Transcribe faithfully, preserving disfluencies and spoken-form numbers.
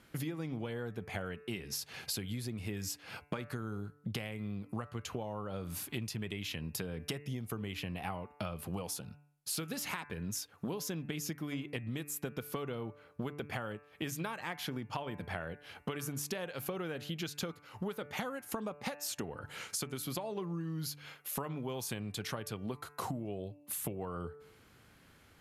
revealing where the parrot is. So using his biker gang repertoire of intimidation to get the information out of Wilson. So this happens. Wilson basically admits that the photo with the parrot is not actually Polly the parrot, but is instead a photo that he just took with a parrot from a pet store. So this was all a ruse from Wilson to try to look cool for